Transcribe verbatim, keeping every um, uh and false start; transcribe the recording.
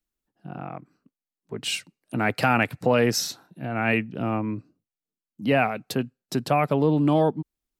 uh, which an iconic place. And I, um, yeah, to, to talk a little nor-